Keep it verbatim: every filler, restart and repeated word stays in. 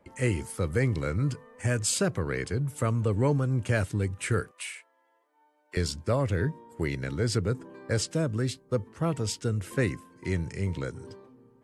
the eighth of England had separated from the Roman Catholic Church. His daughter, Queen Elizabeth, established the Protestant faith in England.